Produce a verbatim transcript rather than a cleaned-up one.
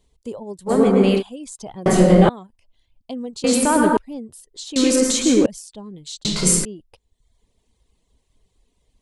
The old woman made haste to answer the knock, and when she saw the prince, she was too astonished to speak.